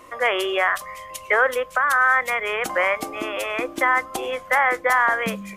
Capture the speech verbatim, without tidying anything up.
गैया डोली पान रे बने चाची सजावे।